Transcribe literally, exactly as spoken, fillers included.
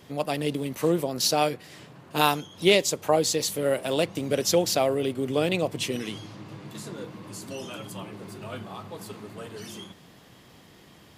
and what they need to improve on. So, um, yeah, it's a process for electing, but it's also a really good learning opportunity. Just in the, the small amount of time you've got to know Mark, what sort of a leader is he?